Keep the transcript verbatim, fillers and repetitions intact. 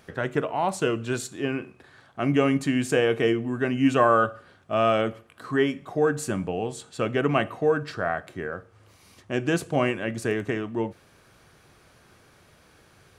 I could also just, in, I'm going to say, okay, we're going to use our uh, create chord symbols. So I go to my chord track here. And at this point, I can say, okay, we'll